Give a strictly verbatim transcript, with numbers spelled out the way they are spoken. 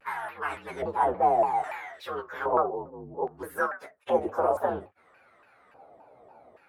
شغل هو وبالضبط كان كروسان